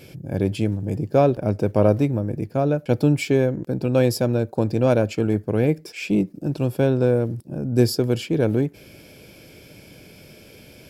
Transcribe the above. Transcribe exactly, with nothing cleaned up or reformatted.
regim medical, altă paradigmă medicală și atunci pentru noi înseamnă continuarea acelui proiect și, într-un fel, desăvârșirea lui.